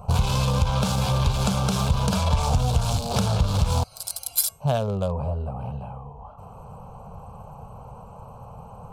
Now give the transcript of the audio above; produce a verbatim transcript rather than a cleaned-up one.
Hello, hello, hello.